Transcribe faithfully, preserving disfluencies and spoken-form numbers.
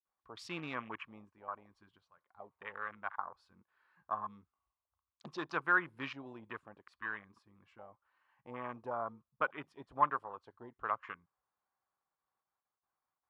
proscenium, which means the audience is just like out there in the house, and um, it's it's a very visually different experience seeing the show, and um, but it's it's wonderful. It's a great production.